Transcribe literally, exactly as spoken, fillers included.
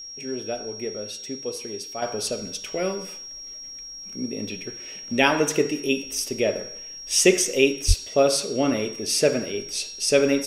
That will give us two plus three is five plus seven is twelve. Give me the integer. Now let's get the eighths together. six eighths plus one eighth is seven eighths. seven eighths